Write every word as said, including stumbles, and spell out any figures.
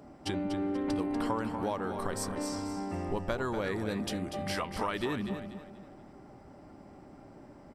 to the current water crisis. What better way than to jump right in?